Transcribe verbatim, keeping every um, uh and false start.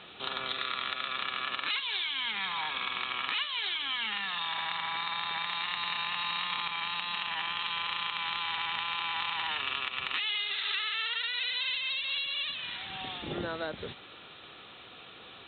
Now that's a